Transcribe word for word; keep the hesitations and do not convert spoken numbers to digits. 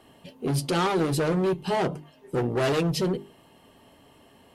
is Darla's only pub, the Wellington